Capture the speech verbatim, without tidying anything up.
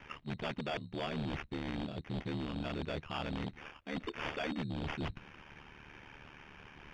We talked about blindness being a continuum, not a dichotomy. I think sightedness is